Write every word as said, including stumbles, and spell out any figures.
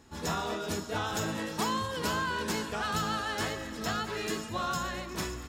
Love dies.